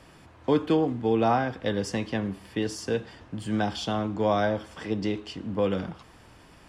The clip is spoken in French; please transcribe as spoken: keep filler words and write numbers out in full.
Otto Bohler est le cinquième fils du marchand Goer Friedrich Bohler.